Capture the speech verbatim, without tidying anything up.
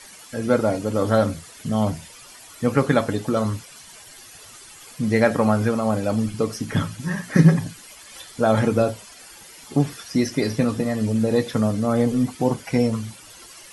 Es verdad, es verdad. O sea, no. Yo creo que la película llega al romance de una manera muy tóxica. La verdad. Uf, sí, es que es que no tenía ningún derecho, no, no había un por qué